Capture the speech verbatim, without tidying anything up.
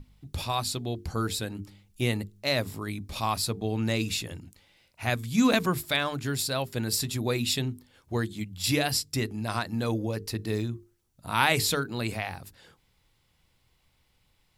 possible person in every possible nation. Have you ever found yourself in a situation where you just did not know what to do? I certainly have.